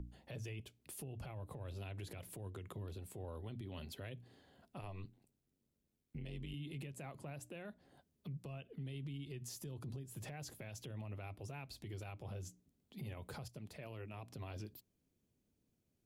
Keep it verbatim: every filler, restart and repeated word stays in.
has eight full power cores, and I've just got four good cores and four wimpy ones, right? Um, maybe it gets outclassed there, but maybe it still completes the task faster in one of Apple's apps because Apple has, you know, custom tailored and optimized it